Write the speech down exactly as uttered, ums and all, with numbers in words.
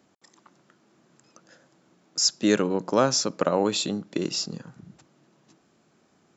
с первого класса про осень песня